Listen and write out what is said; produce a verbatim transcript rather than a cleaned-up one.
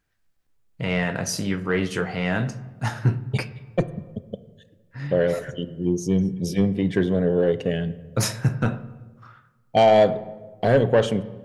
And I see you've raised your hand. Sorry, I like to use Zoom Zoom features whenever I can. Uh, I have a question